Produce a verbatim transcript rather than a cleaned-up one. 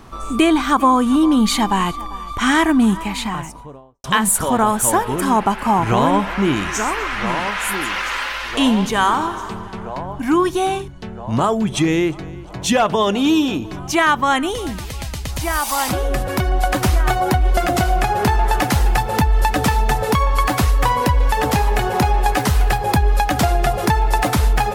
دل هوایی می شود، پر می کشد، از خراسان تا به کابل راه نیست. اینجا روی موج جوانی جوانی جوانی